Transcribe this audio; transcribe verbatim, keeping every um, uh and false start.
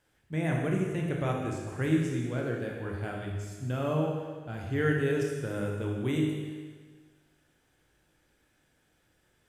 Man, what do you think about this crazy weather that we're having? Snow, uh, here it is, the, the week